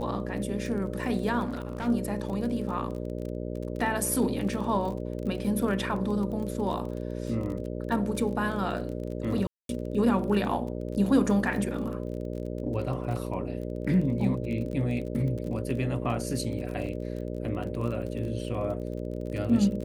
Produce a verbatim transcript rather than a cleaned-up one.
我感觉是不太一样的。当你在同一个地方待了四五年之后，每天做着差不多的工作，嗯，按部就班了，会有有点无聊。你会有这种感觉吗？我倒还好嘞，因为因为我这边的话事情也还还蛮多的，就是说，比方说